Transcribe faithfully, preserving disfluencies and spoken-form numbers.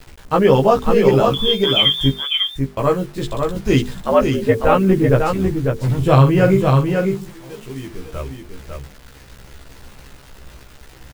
আমি অবাক হয়ে গেলাম হয়ে গেলাম পালানোর চেষ্টা পালানোতেই আমার টান লেগে টান লেগে যাচ্ছে অথচ আমি আগে আমি আগে সরিয়ে ফেলতাম